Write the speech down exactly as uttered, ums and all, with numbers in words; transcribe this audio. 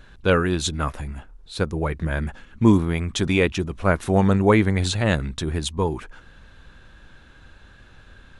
"There is nothing," said the white man, moving to the edge of the platform and waving his hand to his boat.